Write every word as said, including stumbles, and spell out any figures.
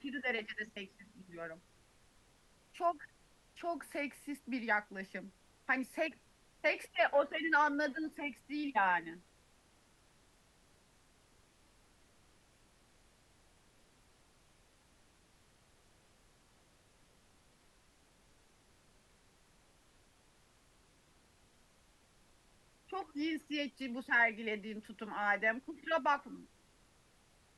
aşırı derecede seksist buluyorum. Çok çok seksist bir yaklaşım. Hani seks, seks de o senin anladığın seks değil yani. Çok cinsiyetçi bu sergilediğin tutum Adem. Kusura bakma.